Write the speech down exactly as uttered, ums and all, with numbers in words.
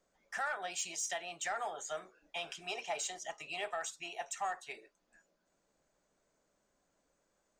Currently, she is studying journalism and communications at the University of Tartu.